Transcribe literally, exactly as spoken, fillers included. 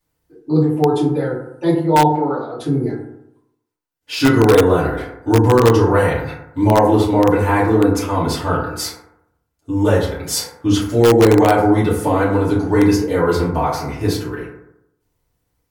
looking forward to there. Thank you all for uh, tuning in. Sugar Ray Leonard, Roberto Duran, Marvelous Marvin Hagler, and Thomas Hearns. Legends, whose four-way rivalry defined one of the greatest eras in boxing history.